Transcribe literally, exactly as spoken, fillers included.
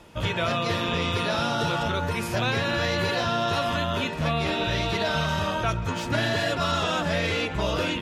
Ti dal kroky své a zvedni tvár, tak už neváhej, pojď.